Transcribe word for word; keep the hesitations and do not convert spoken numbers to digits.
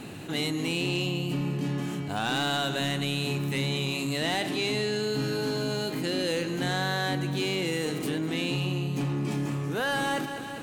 In need of anything that you could not give to me, but